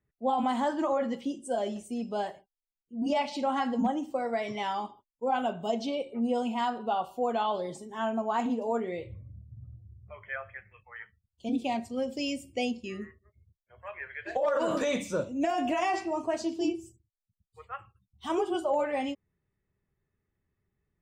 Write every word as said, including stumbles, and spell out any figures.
Well, my husband ordered the pizza, you see, but we actually don't have the money for it right now. We're on a budget. We only have about four dollars, and I don't know why he'd order it. Okay, I'll cancel it for you. Can you cancel it, please? Thank you. No problem. You have a good day. Order oh, the pizza. No, can I ask you one question, please? What's up? How much was the order anyway?